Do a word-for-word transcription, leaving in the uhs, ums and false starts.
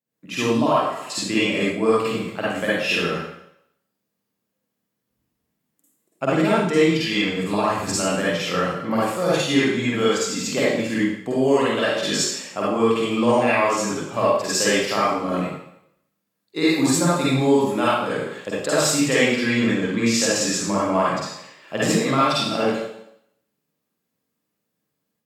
your life to being a working adventurer. I began daydreaming of life as an adventurer in my first year at university to get me through boring lectures and working long hours in the pub to save travel money. It was nothing more than that though, a dusty daydream in the recesses of my mind. I didn't imagine that I